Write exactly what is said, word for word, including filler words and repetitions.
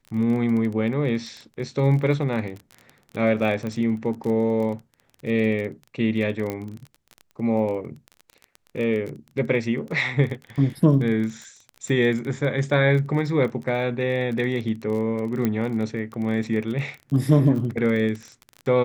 Muy, muy bueno. Es, es todo un personaje. La verdad es así un poco, eh, ¿qué diría yo? Como eh, depresivo. Ujú. Es, sí, es, es- está como en su época de, de viejito gruñón, no sé cómo decirle, pero es todo